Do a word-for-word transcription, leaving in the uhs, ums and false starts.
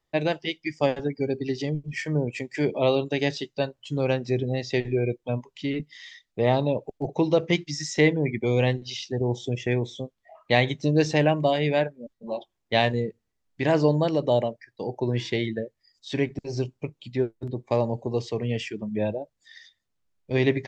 Nereden pek bir fayda görebileceğimi düşünmüyorum. Çünkü aralarında gerçekten tüm öğrencilerin en sevdiği öğretmen bu ki. Ve yani okulda pek bizi sevmiyor gibi, öğrenci işleri olsun şey olsun. Yani gittiğimde selam dahi vermiyorlar. Yani biraz onlarla da aram kötü, okulun şeyiyle. Sürekli zırt pırt gidiyorduk falan, okulda sorun yaşıyordum bir ara. Öyle bir